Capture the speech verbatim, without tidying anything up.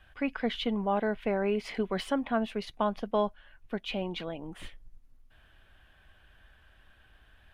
pre-Christian water fairies who were sometimes responsible for changelings.